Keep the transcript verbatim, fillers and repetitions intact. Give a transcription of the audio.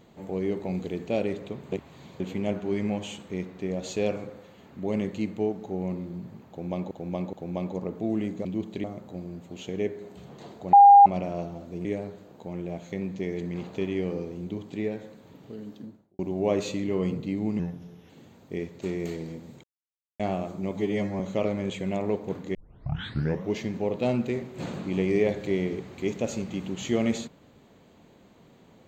podido concretar esto. Al final pudimos este, hacer buen equipo con, con, Banco, con, Banco, con Banco República, Industria, con Fuserep, con la Cámara de Industria, con la gente del Ministerio de Industrias, Uruguay siglo veintiuno. Este, nada, no queríamos dejar de mencionarlos porque es un apoyo importante y la idea es que, que estas instituciones